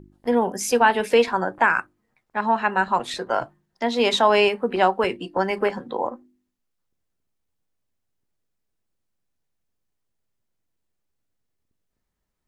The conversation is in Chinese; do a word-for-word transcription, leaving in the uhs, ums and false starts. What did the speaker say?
那种西瓜就非常的大，然后还蛮好吃的，但是也稍微会比较贵，比国内贵很多。